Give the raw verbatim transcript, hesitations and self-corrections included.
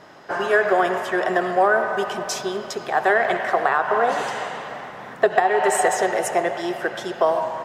We are going through, and the more we can team together and collaborate, the better the system is going to be for people